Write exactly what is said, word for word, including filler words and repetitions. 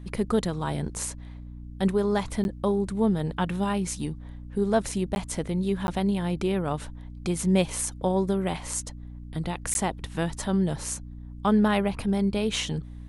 Make a good alliance, and we'll let an old woman advise you, who loves you better than you have any idea of. Dismiss all the rest, and accept Vertumnus, on my recommendation.